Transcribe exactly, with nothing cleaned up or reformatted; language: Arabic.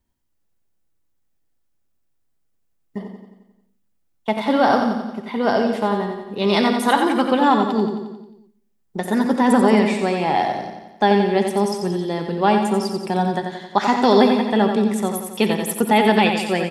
كانت حلوة قوي، كانت حلوة قوي فعلا. يعني انا بصراحة مش باكلها على طول، بس انا كنت عايزة اغير شوية ستايل الريد صوص وال... والوايت صوص والكلام ده، وحتى والله حتى لو بينك صوص كده، بس كنت عايزة ابعد شوية.